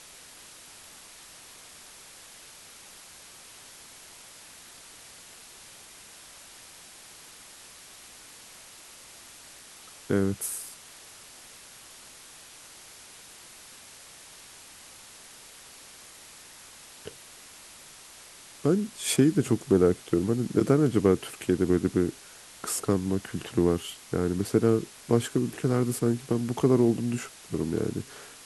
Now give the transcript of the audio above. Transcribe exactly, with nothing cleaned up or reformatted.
Evet. Ben şeyi de çok merak ediyorum. Hani neden acaba Türkiye'de böyle bir kıskanma kültürü var? Yani mesela başka ülkelerde sanki ben bu kadar olduğunu düşünmüyorum yani.